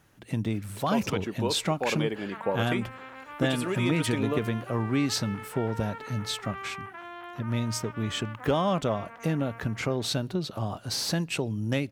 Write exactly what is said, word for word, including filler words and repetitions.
indeed vital instruction, and then really immediately giving a reason for that instruction. It means that we should guard our inner control centers, our essential nature